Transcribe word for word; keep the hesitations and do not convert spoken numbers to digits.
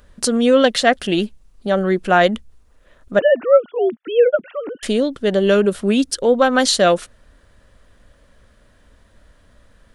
"The mule exactly," Jan replied. "But I drove a whole field with a load of wheat all by myself."